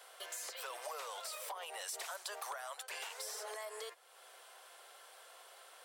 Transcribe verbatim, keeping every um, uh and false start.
The world's finest underground beats. Splendid.